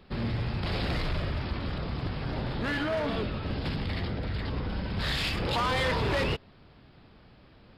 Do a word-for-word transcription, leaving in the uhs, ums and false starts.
Reload! Fire stick!